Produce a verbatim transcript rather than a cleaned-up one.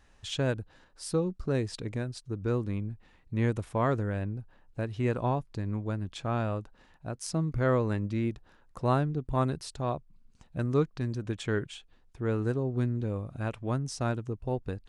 shed so placed against the building near the farther end that he had often, when a child, at some peril indeed, climbed upon its top and looked into the church through a little window at one side of the pulpit,